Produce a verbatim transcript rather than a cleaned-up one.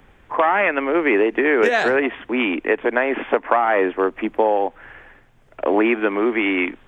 cry in the movie. They do. It's yeah. really sweet. It's a nice surprise where people leave the movie